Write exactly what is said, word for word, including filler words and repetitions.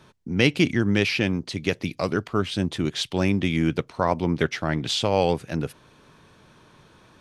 make it your mission to get the other person to explain to you the problem they're trying to solve and the